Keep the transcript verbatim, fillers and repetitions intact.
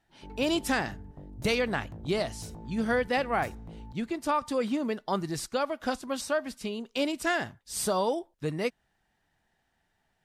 Anytime, day or night. Yes, you heard that right. You can talk to a human on the Discover customer service team anytime. So, the next